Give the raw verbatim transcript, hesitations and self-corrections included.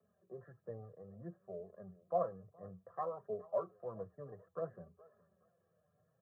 interesting and useful and fun and powerful art form of human expression.